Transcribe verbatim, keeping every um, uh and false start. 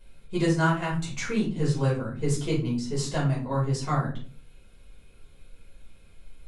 He does not have to treat his liver, his kidneys, his stomach, or his heart.